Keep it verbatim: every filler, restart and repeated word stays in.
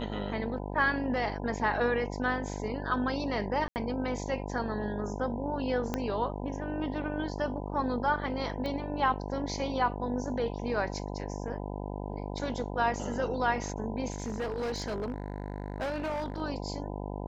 Hı hı. Hani bu sen de mesela öğretmensin ama yine de hani meslek tanımımızda bu yazıyor. Bizim müdürümüz de bu konuda hani benim yaptığım şeyi yapmamızı bekliyor açıkçası. Hani çocuklar size Hı. ulaşsın, biz size ulaşalım. Öyle olduğu için